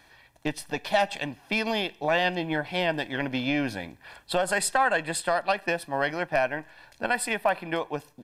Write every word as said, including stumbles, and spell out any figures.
It's the catch and feeling it land in your hand that you're going to be using. So as I start, I just start like this, my regular pattern. Then I see if I can do it with